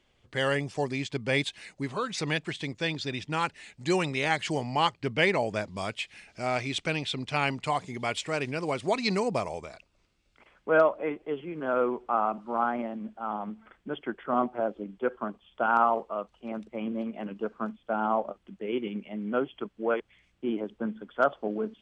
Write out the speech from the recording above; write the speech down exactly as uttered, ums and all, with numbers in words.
Preparing for these debates. We've heard some interesting things that he's not doing the actual mock debate all that much. Uh, he's spending some time talking about strategy and otherwise. What do you know about all that? Well, as you know, uh, Brian, um, Mister Trump has a different style of campaigning and a different style of debating, and most of what he has been successful with